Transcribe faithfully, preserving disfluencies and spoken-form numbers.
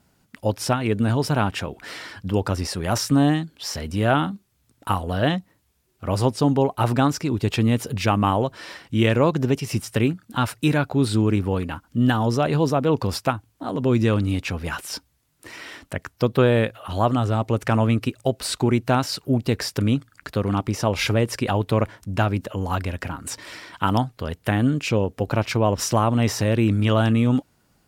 otca jedného z hráčov. Dôkazy sú jasné, sedia, ale rozhodcom bol afgánsky utečenec Jamal. Je rok dvetisíctri a v Iraku zúri vojna. Naozaj ho zabil Costa? Alebo ide o niečo viac? Tak toto je hlavná zápletka novinky Obscuritas, útek s tmy, ktorú napísal švédsky autor David Lagercrantz. Áno, to je ten, čo pokračoval v slávnej sérii Millennium